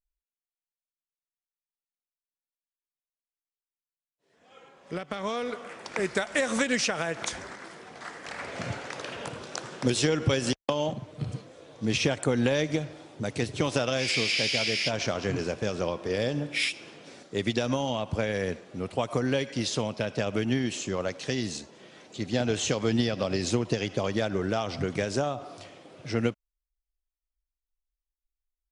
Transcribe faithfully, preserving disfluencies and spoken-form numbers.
La parole est à Hervé de Charette. Monsieur le Président, mes chers collègues, ma question s'adresse au secrétaire d'État chargé des Affaires européennes. Évidemment, après nos trois collègues qui sont intervenus sur la crise qui vient de survenir dans les eaux territoriales au large de Gaza, je ne